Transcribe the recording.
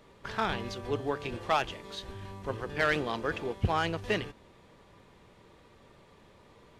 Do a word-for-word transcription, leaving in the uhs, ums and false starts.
kinds of woodworking projects, from preparing lumber to applying a finish.